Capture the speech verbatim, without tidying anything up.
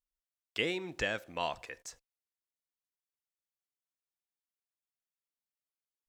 Game Dev Market.